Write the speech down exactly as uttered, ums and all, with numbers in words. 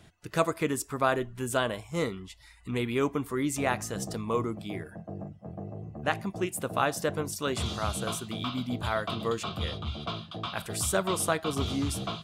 The cover kit is provided to design a hinge and may be opened for easy access to motor gear. That completes the five-step installation process of the E B D Power Conversion Kit. After several cycles of use,